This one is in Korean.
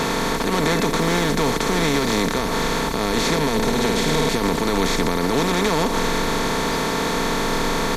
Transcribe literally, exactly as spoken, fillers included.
하지만 내일 또 금요일 또 토요일이 이어지니까 아, 이 시간만큼은 좀 즐겁게 한번 보내보시기 바랍니다. 오늘은요